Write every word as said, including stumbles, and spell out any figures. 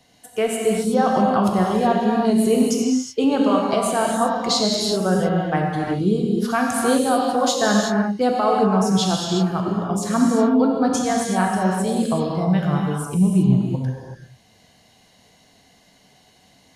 Gäste hier und auf der Reha-Bühne sind Ingeborg Esser, Hauptgeschäftsführerin beim G D W, Frank Seeger, Vorstand der Baugenossenschaft B H U aus Hamburg und Matthias Herter, C E O der Merabis Immobiliengruppe.